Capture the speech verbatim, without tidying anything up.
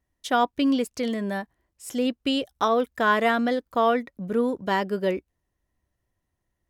shopping ലിസ്റ്റിൽ നിന്ന് sleepy owl caramel called Bru ബാഗുകൾ